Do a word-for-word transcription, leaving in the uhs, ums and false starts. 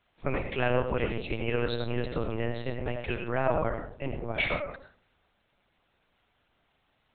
Fue mezclado por el ingeniero de sonido estadounidense Michael Brauer en Nueva York.